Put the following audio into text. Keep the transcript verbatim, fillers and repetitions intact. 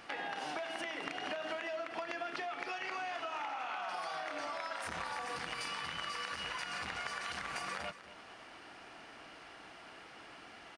Merci d'applaudir le premier vainqueur, Connie Webb.